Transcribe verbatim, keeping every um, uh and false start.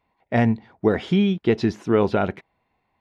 And where he gets his thrills out of